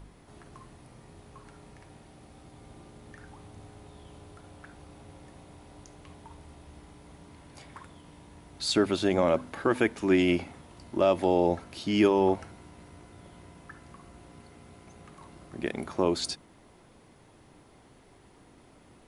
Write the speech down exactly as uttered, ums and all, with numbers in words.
Surfacing on a perfectly level keel. We're getting close to